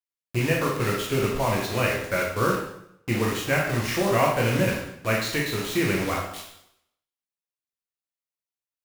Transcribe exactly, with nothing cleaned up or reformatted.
He never could have stood upon his legs, that bird. He would have snapped them short off in a minute, like sticks of sealing wax.